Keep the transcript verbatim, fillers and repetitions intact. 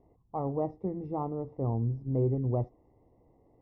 are Western genre films made in West